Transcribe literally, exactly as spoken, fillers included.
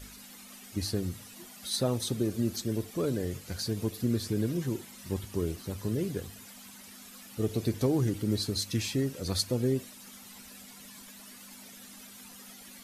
Když jsem sám v sobě vnitřně odpojený, tak se od té mysli nemůžu odpojit, to jako nejde. Proto ty touhy tu mysl stišit a zastavit